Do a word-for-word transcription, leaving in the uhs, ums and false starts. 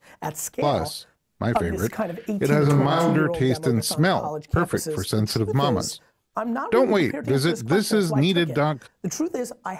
At scale, Plus, my favorite, kind of it has a milder taste and smell, perfect for sensitive mamas. I'm not Don't really wait, visit this is needed dot com. The truth is, I